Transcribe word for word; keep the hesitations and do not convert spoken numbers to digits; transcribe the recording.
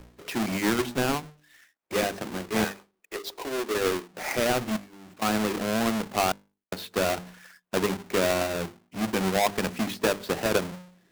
two years now. Yeah, something like that. It's cool to have you finally on the podcast. Uh, I think uh, you've been walking a few steps ahead of